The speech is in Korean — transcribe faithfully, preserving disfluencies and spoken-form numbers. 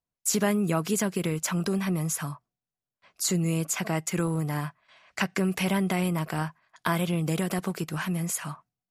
집안 여기저기를 정돈하면서 준우의 차가 들어오나 가끔 베란다에 나가 아래를 내려다보기도 하면서